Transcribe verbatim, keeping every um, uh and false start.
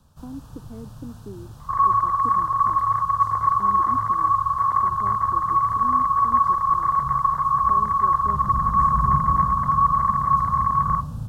Hans prepared some food, which I could not touch, and eating it, exhausted with three sleepless nights, fell into a broken confusion.